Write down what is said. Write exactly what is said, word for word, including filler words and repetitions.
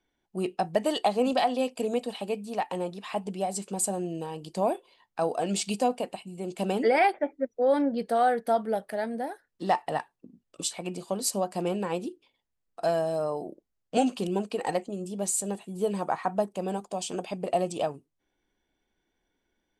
ويبقى بدل الاغاني بقى اللي هي الكلمات والحاجات دي، لا انا اجيب حد بيعزف مثلا جيتار، او مش جيتار ك- تحديدا كمان. لا، ساكسفون، جيتار، طبلة، الكلام ده. لا لا، مش الحاجات دي خالص، هو كمان عادي. آه ممكن ممكن آلات من دي، بس انا تحديدا هبقى حابه الكمان اكتر عشان انا بحب الآلة دي قوي.